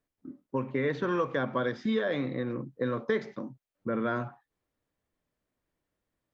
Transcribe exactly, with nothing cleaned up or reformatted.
porque eso es lo que aparecía en, en, en los textos, ¿verdad?